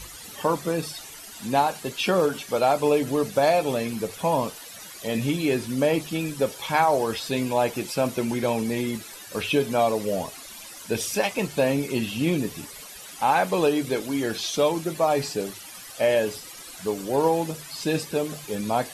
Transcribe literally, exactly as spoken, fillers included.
purpose, not the church, but I believe we're battling the punk, and he is making the power seem like it's something we don't need or should not have want. The second thing is unity. I believe that we are so divisive as the world system, in my